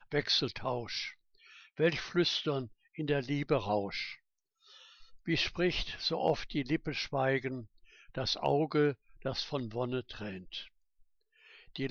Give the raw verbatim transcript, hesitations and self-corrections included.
Wechseltausch, welch Flüstern in der Liebe Rausch. Wie spricht, so oft die Lippe schweigen, das Auge, das von Wonne tränt. Die